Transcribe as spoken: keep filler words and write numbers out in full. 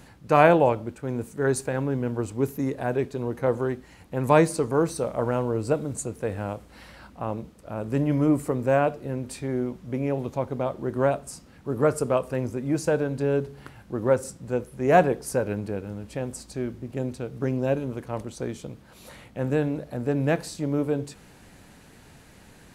dialogue between the various family members with the addict in recovery, and vice versa around resentments that they have. Um, uh, then you move from that into being able to talk about regrets. Regrets about things that you said and did, regrets that the addict said and did, and a chance to begin to bring that into the conversation. And then, and then next you move into